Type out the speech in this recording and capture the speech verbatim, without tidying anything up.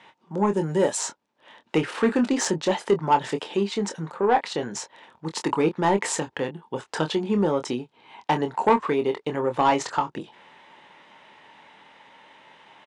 More than this, they frequently suggested modifications and corrections, which the great man accepted with touching humility and incorporated in a revised copy.